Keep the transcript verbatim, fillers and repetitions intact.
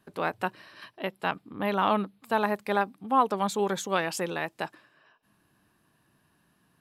Että, että meillä on tällä hetkellä valtavan suuri suoja sille, että